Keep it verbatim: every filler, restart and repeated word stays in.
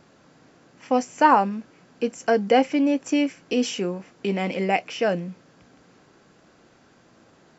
For some, it's a definitive issue in an election.